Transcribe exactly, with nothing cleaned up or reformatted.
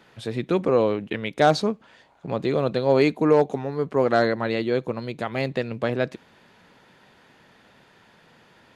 No sé si tú, pero en mi caso, como te digo, no tengo vehículo. ¿Cómo me programaría yo económicamente en un país latinoamericano?